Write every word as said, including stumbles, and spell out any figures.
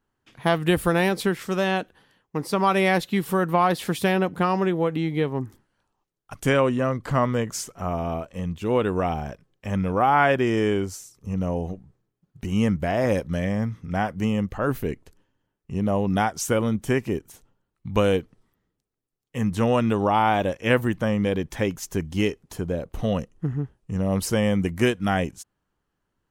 have different answers for that. When somebody asks you for advice for stand-up comedy, what do you give them? I tell young comics, uh, enjoy the ride. And the ride is, you know, being bad, man, not being perfect, you know, not selling tickets, but enjoying the ride of everything that it takes to get to that point. Mm-hmm. You know what I'm saying? The good nights,